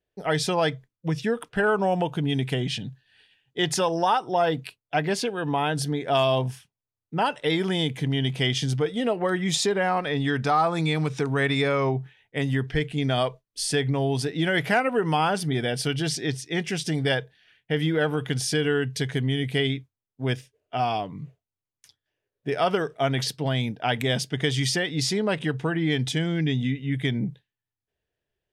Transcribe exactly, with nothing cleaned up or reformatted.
All right, so like with your paranormal communication, it's a lot like, I guess it reminds me of not alien communications, but you know, where you sit down and you're dialing in with the radio and you're picking up signals. You know, it kind of reminds me of that. So just, it's interesting that, have you ever considered to communicate with um, the other unexplained, I guess, because you said, you seem like you're pretty in tune and you, you can,